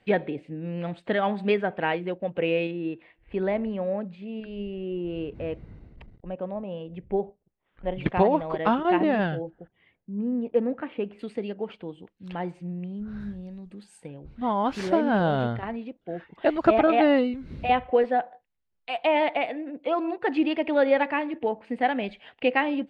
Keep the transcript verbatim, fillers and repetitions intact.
Dia desse, uns, tre- há uns meses atrás, eu comprei filé mignon de. É, como é que é o nome? De porco. Não era de De carne, não, porco? era de carne de Olha! porco. Meni- Eu nunca achei que isso seria gostoso, mas menino do céu. Filé mignon de Nossa! carne de porco. Eu nunca É, é, provei. é a coisa. É, é- é- eu nunca diria que aquilo ali era carne de porco, sinceramente. Porque carne de